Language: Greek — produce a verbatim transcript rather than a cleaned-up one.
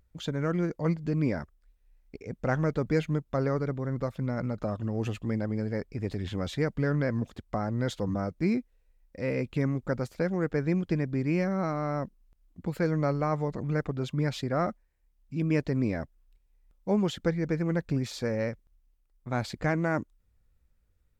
ξενερώνει όλη την ταινία. Πράγματα τα οποία ας πούμε, παλαιότερα μπορεί να το άφηνα να τα αγνοούσα ή να μην είχαν ιδιαίτερη σημασία, πλέον ε, μου χτυπάνε στο μάτι ε, και μου καταστρέφουν, ρε παιδί μου, την εμπειρία που θέλω να λάβω βλέποντας μία σειρά ή μία ταινία. Όμως υπάρχει, ρε παιδί μου, ένα κλισέ, βασικά ένα